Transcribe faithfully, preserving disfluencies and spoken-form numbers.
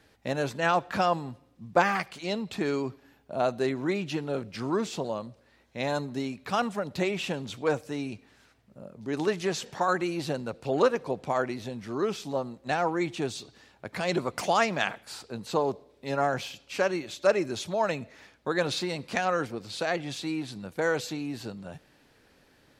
and has now come back into uh, the region of Jerusalem, and the confrontations with the uh, religious parties and the political parties in Jerusalem now reaches a kind of a climax. And so in our study, study this morning, we're going to see encounters with the Sadducees and the Pharisees and the